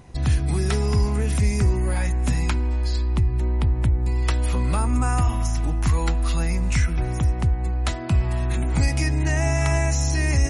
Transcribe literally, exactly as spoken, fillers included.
We'll reveal right things, for my mouth will proclaim truth, and wickedness is